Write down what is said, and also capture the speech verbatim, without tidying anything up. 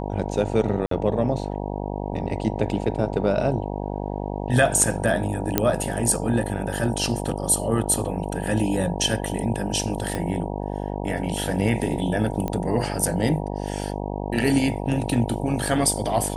هتسافر برا مصر، يعني اكيد تكلفتها هتبقى اقل. لا صدقني، أنا دلوقتي عايز اقول لك انا دخلت شفت الاسعار اتصدمت، غالية بشكل انت مش متخيله. يعني الفنادق اللي انا كنت بروحها زمان غليت ممكن تكون خمس اضعافها.